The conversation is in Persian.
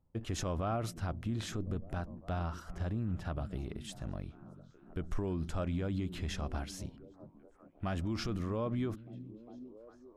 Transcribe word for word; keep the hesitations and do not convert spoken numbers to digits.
کشاورز تبدیل شد به بدبخت ترین طبقه اجتماعی، به پرولتاریای کشاورزی. مجبور شد راه بیفته